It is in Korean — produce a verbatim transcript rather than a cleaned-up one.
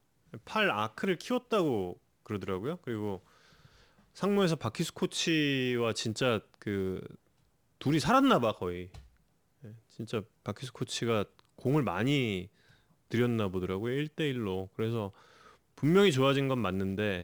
팔 아크를 키웠다고 그러더라고요. 그리고 상무에서 바퀴스 코치와 진짜 그 둘이 살았나봐 거의. 진짜 바퀴스 코치가 공을 많이 들였나 보더라고요. 일 대 일로. 그래서 분명히 좋아진 건 맞는데